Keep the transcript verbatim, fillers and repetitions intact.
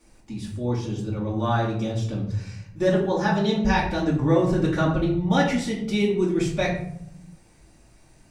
these forces that are allied against him, that it will have an impact on the growth of the company, much as it did with respect